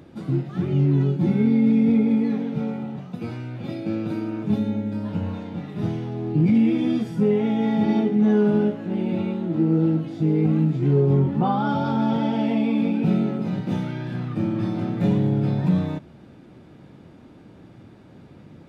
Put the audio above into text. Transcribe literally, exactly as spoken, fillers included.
You said nothing would change your mind.